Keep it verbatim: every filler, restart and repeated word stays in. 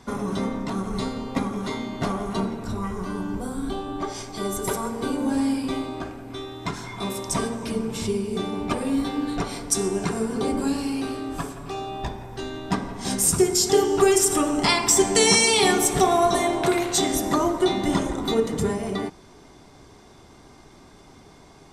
Stitched debris from accidents, falling bridges, broken bill with the drag.